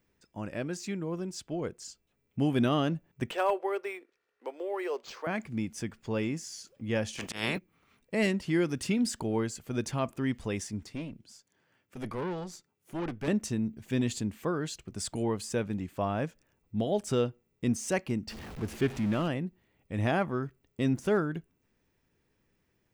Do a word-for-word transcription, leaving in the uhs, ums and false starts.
on M S U Northern Sports. Moving on, the Cal Worthy Memorial Track Meet took place yesterday, and here are the team scores for the top three placing teams. For the girls, Florida Benton finished in first with a score of seventy-five, Malta in second with fifty-nine, and Havre in third